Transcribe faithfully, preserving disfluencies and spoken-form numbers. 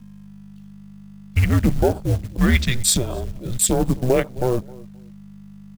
He heard a muffled grating sound and saw the black mark.